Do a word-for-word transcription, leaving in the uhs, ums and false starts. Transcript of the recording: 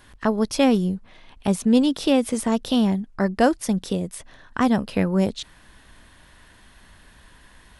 I will tell you, as many kids as I can, or goats and kids, I don't care which.